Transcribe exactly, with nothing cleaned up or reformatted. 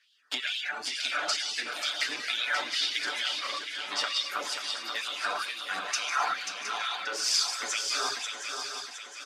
Das